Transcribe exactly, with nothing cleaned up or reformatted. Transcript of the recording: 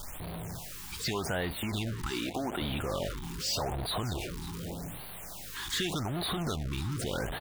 就在吉林北部的一个小农村里，这个农村的名字